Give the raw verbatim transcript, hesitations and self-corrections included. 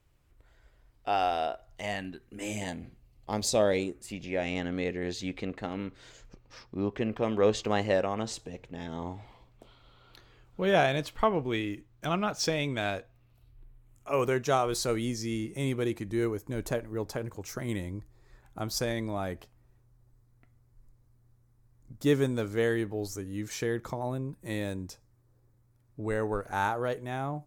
Uh, and man, I'm sorry, C G I animators, you can come, you can come roast my head on a spick now. Well, yeah, and it's probably, and I'm not saying that, oh, their job is so easy, anybody could do it with no te- real technical training. I'm saying, like, given the variables that you've shared, Colin, and where we're at right now,